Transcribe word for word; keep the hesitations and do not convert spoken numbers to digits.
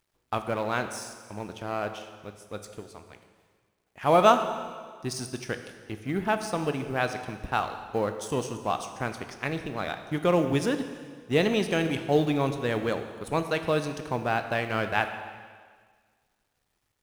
I've got a lance, I'm on the charge, let's, let's kill something. However, this is the trick. If you have somebody who has a compel, or a sorcerer's blast, or transfix, anything like that, if you've got a wizard, the enemy is going to be holding on to their will. Because once they close into combat, they know that